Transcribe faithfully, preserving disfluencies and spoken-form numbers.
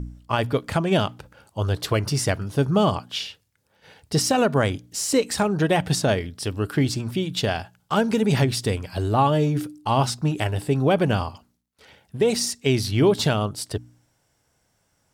I've got coming up on the twenty-seventh of March. To celebrate six hundred episodes of Recruiting Future, I'm going to be hosting a live Ask Me Anything webinar. This is your chance to